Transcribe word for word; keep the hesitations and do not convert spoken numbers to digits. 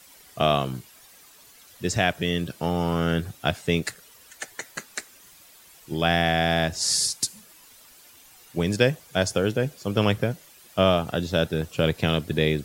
Um, this happened on, I think, last Wednesday, last Thursday, something like that. Uh, I just had to try to count up the days